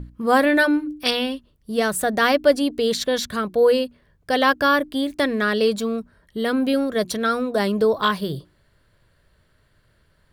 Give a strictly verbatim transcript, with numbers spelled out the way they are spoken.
वर्णम ऐं या सदाइप जी पेशकश खां पोइ, कलाकारु कीर्तन नाले जूं लंबियूं रचनाऊं ॻाईंदो आहे।